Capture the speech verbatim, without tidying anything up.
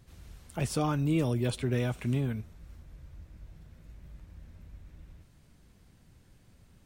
I saw Neil yesterday afternoon.